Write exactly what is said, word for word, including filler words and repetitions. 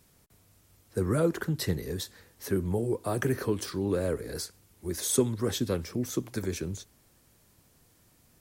The road continues through more agricultural areas with some residential subdivisions.